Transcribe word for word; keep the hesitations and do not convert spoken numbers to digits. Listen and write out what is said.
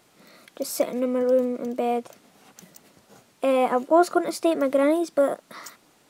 just sitting in my room in bed. Uh, I was going to stay at my granny's, but